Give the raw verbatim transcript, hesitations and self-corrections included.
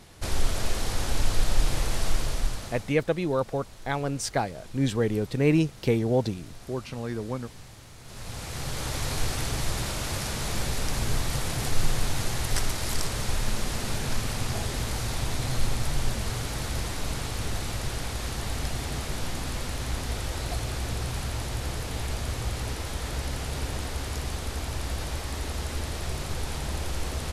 At D F W Airport, Alan Skaya, News Radio ten eighty K U L D. Fortunately, the winter.